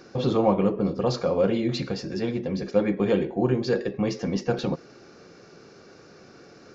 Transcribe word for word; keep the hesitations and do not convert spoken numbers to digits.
Lapsesurmaga lõppenud raske avarii üksikasjade selgitamiseks läbi põhjaliku uurimise, et mõista, mis täpsemalt